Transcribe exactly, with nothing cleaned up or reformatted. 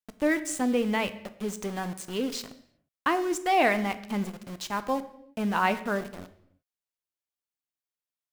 the third Sunday night of his denunciation. I was there in that Kensington chapel, and I heard him.